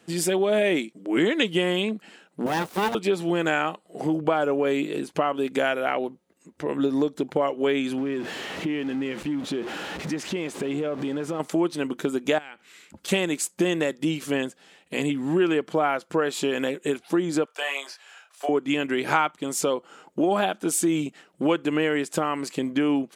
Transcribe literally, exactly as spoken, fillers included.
You say, well, hey, we're in the game. Will Fuller just went out, who, by the way, is probably a guy that I would probably look to part ways with here in the near future. He just can't stay healthy, and it's unfortunate because the guy can't extend that defense, and he really applies pressure, and it, it frees up things for DeAndre Hopkins. So we'll have to see what Demaryius Thomas can do